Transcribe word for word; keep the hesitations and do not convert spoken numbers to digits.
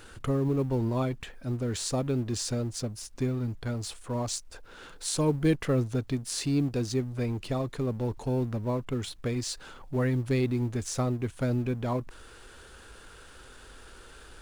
interminable night, and their sudden descents of still intense frost, so bitter that it seemed as if the incalculable cold of outer space were invading the sun-defended out